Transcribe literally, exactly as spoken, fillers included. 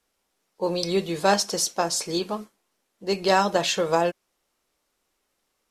Au milieu du vaste espace libre, des gardes à cheval.